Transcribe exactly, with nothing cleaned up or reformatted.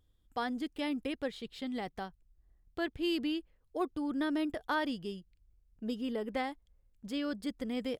पंज घैंटे प्रशिक्षण लैता, पर फ्ही बी ओह् टूर्नामैंट हारी गेई। मिगी लगदा ऐ जे ओह् जित्तने दे